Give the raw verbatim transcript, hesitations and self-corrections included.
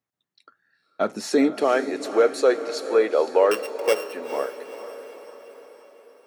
At the same time, its website displayed a large question mark.